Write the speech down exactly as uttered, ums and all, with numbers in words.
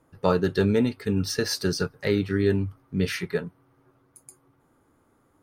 By the Dominican Sisters of Adrian, Michigan.